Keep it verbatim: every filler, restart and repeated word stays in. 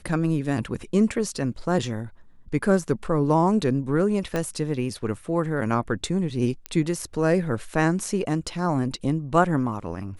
coming event with interest and pleasure, because the prolonged and brilliant festivities would afford her an opportunity to display her fancy and talent in butter modeling.